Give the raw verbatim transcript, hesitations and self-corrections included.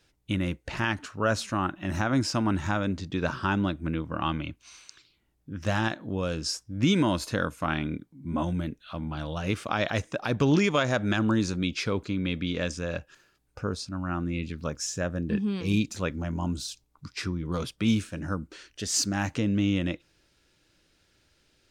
in a packed restaurant and having someone having to do the Heimlich maneuver on me. That was the most terrifying moment of my life. I I, th- I believe I have memories of me choking maybe as a person around the age of like seven to mm-hmm. eight, like my mom's chewy roast beef and her just smacking me. And it,